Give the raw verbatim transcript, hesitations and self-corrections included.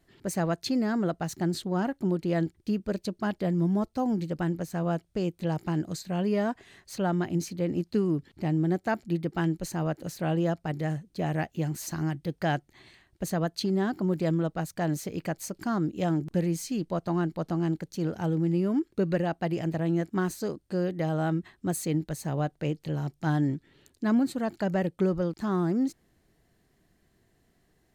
Pesawat Cina melepaskan suar kemudian dipercepat dan memotong di depan pesawat P delapan Australia selama insiden itu dan menetap di depan pesawat Australia pada jarak yang sangat dekat. Pesawat Cina kemudian melepaskan seikat sekam yang berisi potongan-potongan kecil aluminium, beberapa di antaranya masuk ke dalam mesin pesawat P delapan. Namun surat kabar Global Times